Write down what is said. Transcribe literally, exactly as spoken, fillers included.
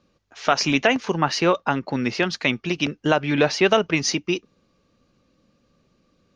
Facilitar informació en condicions que impliquin la violació del principi